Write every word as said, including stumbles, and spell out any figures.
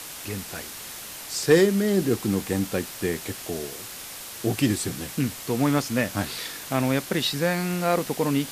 減退、生命力の減退って結構大きいですよね。うん、と思いますね。はい、あのやっぱり自然があるところに生